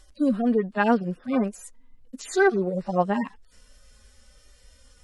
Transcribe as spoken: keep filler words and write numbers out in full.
two hundred thousand francs. It's surely worth all that.